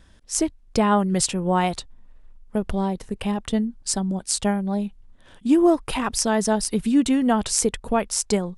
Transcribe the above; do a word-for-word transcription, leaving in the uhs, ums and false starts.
"Sit down, Mister Wyatt," replied the captain, somewhat sternly. "You will capsize us if you do not sit quite still.